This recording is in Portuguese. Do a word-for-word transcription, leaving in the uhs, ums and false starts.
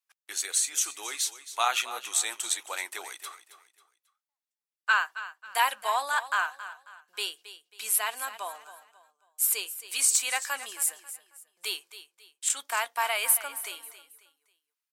Exercício dois, página duzentos e quarenta e oito. A. Dar bola a. B. Pisar na bola. C. Vestir a camisa. D. Chutar para escanteio.